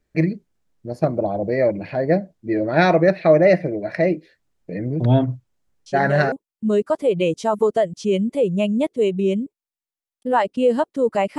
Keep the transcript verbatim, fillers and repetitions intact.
اجري مثلا بالعربيه ولا حاجه، بيبقى معايا عربيات حواليا فببقى خايف. فاهمني؟ تمام. Chiến يعني ه... đấu mới có thể để cho vô tận chiến thể nhanh nhất thuế biến. Loại kia hấp thu cái